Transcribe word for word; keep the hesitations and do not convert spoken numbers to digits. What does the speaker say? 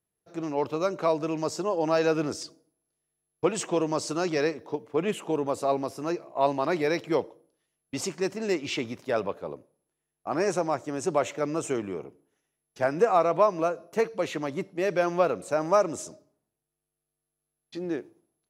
hakkının ortadan kaldırılmasını onayladınız. Polis korumasına gerek polis koruması almasına almana gerek yok. Bisikletinle işe git gel bakalım. Anayasa Mahkemesi Başkanı'na söylüyorum. Kendi arabamla tek başıma gitmeye ben varım. Sen var mısın? Şimdi